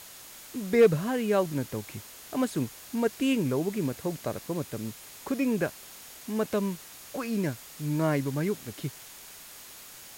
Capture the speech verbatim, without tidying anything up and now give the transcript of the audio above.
ꯕꯦꯚꯥꯔ ꯌꯥꯎꯗꯅ ꯇꯧꯈꯤ ꯑꯃꯁꯨꯡ ꯃꯇꯦꯡ ꯂꯧꯕꯒꯤ ꯃꯊꯧ ꯇꯥꯔꯛꯄ ꯃꯇꯝ ꯈꯨꯗꯤꯡꯗ ꯃꯇꯝ ꯀꯨꯏꯅ ꯉꯥꯏꯕ ꯃꯥꯌꯣꯛꯅꯈꯤ꯫